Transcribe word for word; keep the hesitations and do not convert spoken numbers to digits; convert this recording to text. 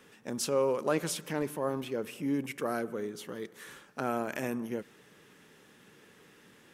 And so at Lancaster County Farms, you have huge driveways, right? Uh, and you have